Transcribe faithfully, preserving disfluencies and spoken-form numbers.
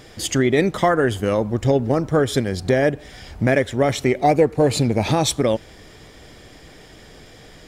Street in Cartersville. We're told one person is dead. Medics rushed the other person to the hospital.